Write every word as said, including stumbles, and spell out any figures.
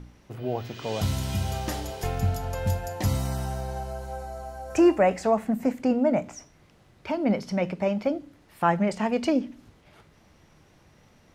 with watercolour. Tea breaks are often fifteen minutes. ten minutes to make a painting, five minutes to have your tea.